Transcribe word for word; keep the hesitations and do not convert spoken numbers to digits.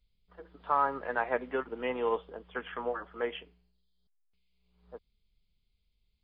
It took some time, and I had to go to the manuals and search for more information.